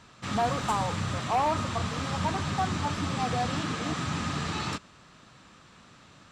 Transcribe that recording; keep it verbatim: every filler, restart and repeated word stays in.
baru tahu oh seperti ini. Karena kita harus menyadari ini